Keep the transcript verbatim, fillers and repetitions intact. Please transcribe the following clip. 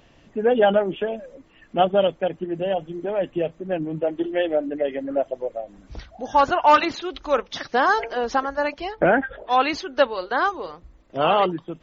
de yana o'sha nazorat tarkibida yozing deb aytyapti. Men bundan bilmayman nimaga nima qilib bo'lganini. Bu hozir Oliy sud ko'rib chiqdi, Samandar aka? Oliy sudda bo'ldi-a bu? Ha, Oliy sud